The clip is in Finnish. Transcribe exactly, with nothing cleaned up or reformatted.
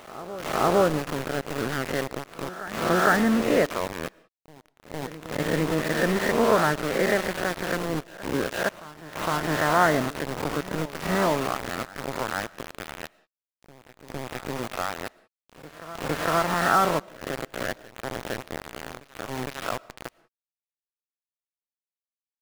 avoin konkreettinen ihan selkeäinen tieto. Että niin että missä kokonaisuus ei pelkästään sitä mun työssä, vaan sitä laajemmasta koko, että nyt me ollaan menossa kokonaisuus suuntaan. Koska varmaan ne arvot